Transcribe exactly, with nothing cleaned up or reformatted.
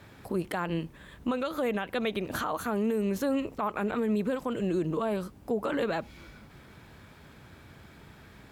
คุยกันมันก็เคยนัดกันไปกินข้าวครั้งหนึ่งซึ่งตอนนั้นมันมีเพื่อนคนอื่นๆด้วยกูก็เลยแบบ